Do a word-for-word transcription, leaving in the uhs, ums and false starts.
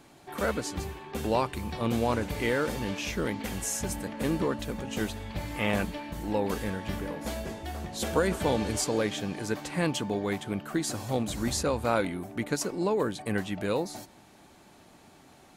crevices, blocking unwanted air and ensuring consistent indoor temperatures and lower energy bills. Spray foam insulation is a tangible way to increase a home's resale value because it lowers energy bills,